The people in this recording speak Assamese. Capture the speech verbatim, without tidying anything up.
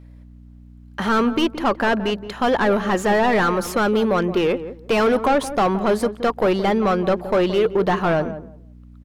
হাম্পিত থকা বিট্ঠল আৰু হাজাৰা ৰামস্বামী মন্দিৰ তেওঁলোকৰ স্তম্ভযুক্ত কল্যাণ মণ্ডপ শৈলীৰ উদাহৰণ।